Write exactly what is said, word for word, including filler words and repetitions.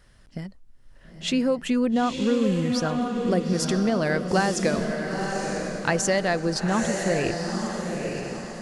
She hoped you would not ruin yourself, like Mister Miller of Glasgow. I said I was not afraid.